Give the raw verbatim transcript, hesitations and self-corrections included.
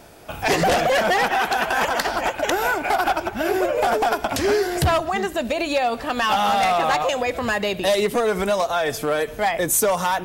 So when does the video come out uh, on that? Because I can't wait for my debut. Hey, you've heard of Vanilla Ice, right? Right. It's so hot